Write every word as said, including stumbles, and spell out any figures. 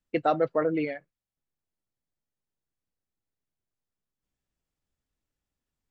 किताबें पढ़ ली हैं।